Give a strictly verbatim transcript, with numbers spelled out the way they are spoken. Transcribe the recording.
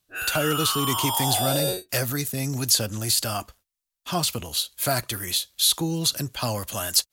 tirelessly to keep things running, everything would suddenly stop. Hospitals, factories, schools, and power plants,